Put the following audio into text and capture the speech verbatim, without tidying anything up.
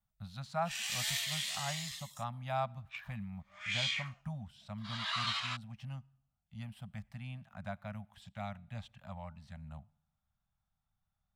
زٕ ساس ٲٹھَس منٛز آیہِ سۄ کامیاب فِلم ویلکم ٹو سمجھن پوٗرَس منٛز وٕچھنہٕ ییٚمۍ سۄ بہتریٖن اداکارُک سٹار ڈسٹ ایوارڈ زیننٲو۔